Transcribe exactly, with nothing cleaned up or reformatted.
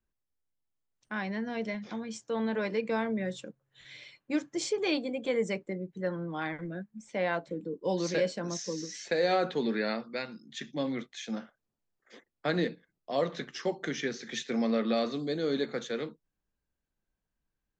Aynen öyle. Ama işte onlar öyle görmüyor çok. Yurt dışı ile ilgili gelecekte bir planın var mı? Bir seyahat olur, olur, Se- yaşamak olur. seyahat olur ya. Ben çıkmam yurt dışına. Hani artık çok köşeye sıkıştırmalar lazım. Beni öyle kaçarım.